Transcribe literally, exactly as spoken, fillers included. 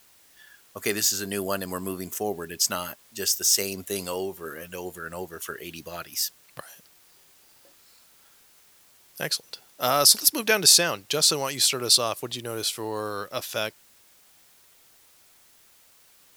okay, this is a new one and we're moving forward. It's not just the same thing over and over and over for eighty bodies. Right. Excellent. Uh, so let's move down to sound. Justin, why don't you start us off? What did you notice for effect?